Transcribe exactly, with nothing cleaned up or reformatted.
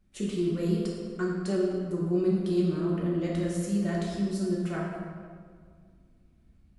Should he wait until the woman came out and let her see that he was on the track?